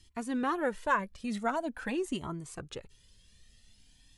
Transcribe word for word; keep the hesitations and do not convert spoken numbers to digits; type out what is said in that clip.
As a matter of fact, he's rather crazy on the subject.